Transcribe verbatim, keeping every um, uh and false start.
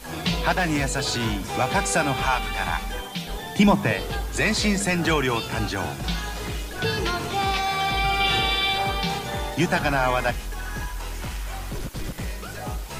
肌に優しい若草のハーブからティモテ全身洗浄料誕生。豊かな泡立ち